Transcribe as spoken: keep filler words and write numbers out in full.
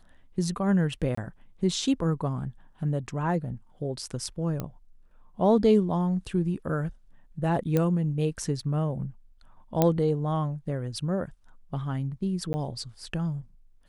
His garners bare, his sheep are gone, and the dragon holds the spoil. All day long through the earth that yeoman makes his moan. All day long there is mirth behind these walls of stone.